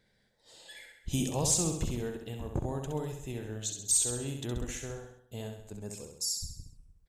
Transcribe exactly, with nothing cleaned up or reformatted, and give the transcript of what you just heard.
He also appeared in repertory theatres in Surrey, Derbyshire and the Midlands.